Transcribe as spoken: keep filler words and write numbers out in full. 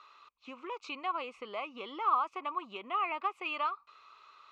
இவ்ளோ சின்ன வயசுல எல்லா ஆசனமும் என்ன அழகா செய்யறான்.